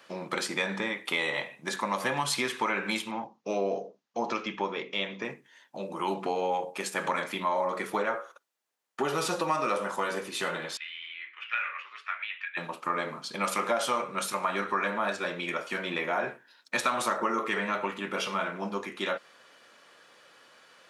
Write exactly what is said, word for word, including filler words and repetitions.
un presidente que desconocemos si es por él mismo o otro tipo de ente, un grupo que esté por encima o lo que fuera, pues no está tomando las mejores decisiones. Y pues claro, nosotros también tenemos problemas. En nuestro caso, nuestro mayor problema es la inmigración ilegal. Estamos de acuerdo que venga cualquier persona del mundo que quiera